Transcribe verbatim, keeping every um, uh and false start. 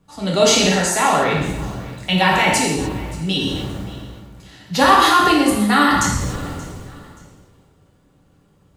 So negotiated her salary and got that too, me. Job hopping is not